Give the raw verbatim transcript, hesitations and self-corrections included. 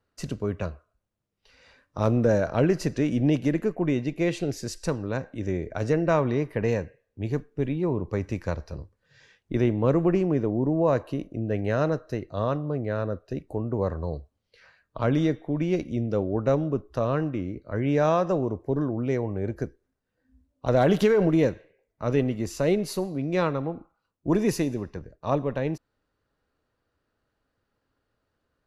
அழிச்சிட்டு போயிட்டாங்க. அந்த அழிச்சிட்டு இன்றைக்கி இருக்கக்கூடிய எஜுகேஷனல் சிஸ்டமில் இது அஜெண்டாவிலேயே கிடையாது. மிகப்பெரிய ஒரு பைத்தியக்காரத்தனம். இதை மறுபடியும் இதை உருவாக்கி இந்த ஞானத்தை, ஆன்ம ஞானத்தை கொண்டு வரணும். அழியக்கூடிய இந்த உடம்பு தாண்டி அழியாத ஒரு பொருள் உள்ளே ஒன்று இருக்குது. அதை அழிக்கவே முடியாது. அதை இன்றைக்கி சயின்ஸும் விஞ்ஞானமும் உறுதி செய்து விட்டது. Albert Einstein